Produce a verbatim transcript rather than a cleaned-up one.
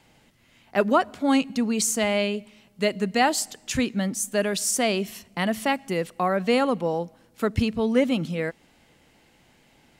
At what point do we say that the best treatments that are safe and effective are available for people living here?